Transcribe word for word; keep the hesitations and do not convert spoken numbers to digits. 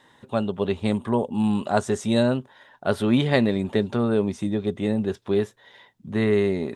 Cuando, por ejemplo, mm, asesinan a su hija en el intento de homicidio que tienen después de